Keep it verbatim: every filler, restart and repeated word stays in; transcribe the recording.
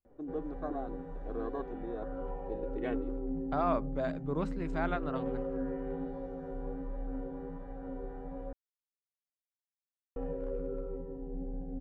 من ضمن فعلا الرياضات اللي هي في الاتجاه دي. اه ب- بروسلي فعلا رغم